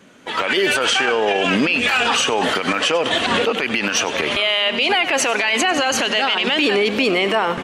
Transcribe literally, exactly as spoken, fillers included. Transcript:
Caliță și eu mic și o cărnăcior, tot e bine și ok. E bine că se organizează astfel de evenimente? Bine, e bine, da.